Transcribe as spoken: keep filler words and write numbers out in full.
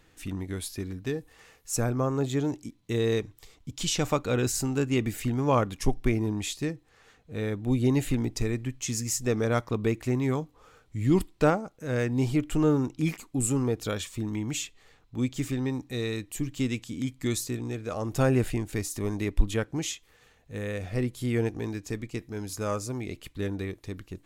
filmi gösterildi. Selman Nacar'ın e, İki Şafak Arasında diye bir filmi vardı. Çok beğenilmişti. E, bu yeni filmi Tereddüt Çizgisi de merakla bekleniyor. Yurt'ta e, Nehir Tuna'nın ilk uzun metraj filmiymiş. Bu iki filmin e, Türkiye'deki ilk gösterimleri de Antalya Film Festivali'nde yapılacakmış. E, her iki yönetmeni de tebrik etmemiz lazım. Ekiplerini de tebrik et,